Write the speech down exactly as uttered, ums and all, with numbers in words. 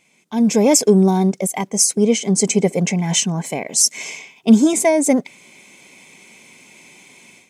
Andreas Umland is at the Swedish Institute of International Affairs, and he says in